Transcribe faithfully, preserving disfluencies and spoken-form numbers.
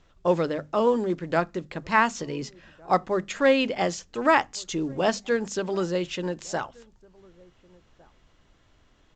over their own reproductive capacities are portrayed as threats to Western civilization itself.